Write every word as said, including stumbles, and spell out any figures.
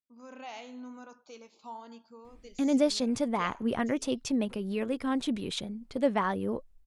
In addition to that, we undertake to make a yearly contribution to the value